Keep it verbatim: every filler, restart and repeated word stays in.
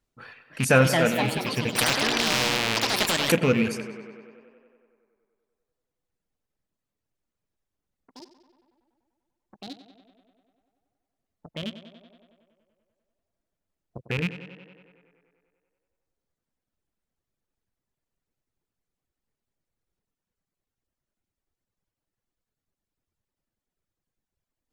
Quizás algún servicio de carga o ¿qué podría ser? Ok,